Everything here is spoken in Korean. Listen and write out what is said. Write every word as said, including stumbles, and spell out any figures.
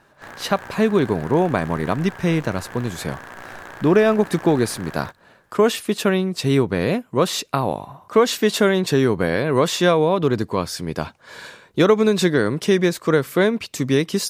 샵 팔구일공으로 말머리 람디페이 달아서 보내주세요. 노래 한 곡 듣고 오겠습니다. 크러쉬 피처링 제이홉의 러쉬 아워. 크러쉬 피처링 제이홉의 러쉬 아워 노래 듣고 왔습니다. 여러분은 지금 케이비에스 쿨 에프엠 비투비의 키스